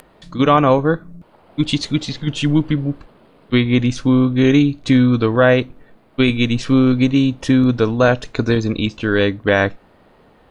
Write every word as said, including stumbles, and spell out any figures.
Scoot on over. Scoochie, scoochie, scoochie, whoopie, whoop. Swiggity, swoogity to the right. Swiggity, swoogity to the left, because there's an Easter egg back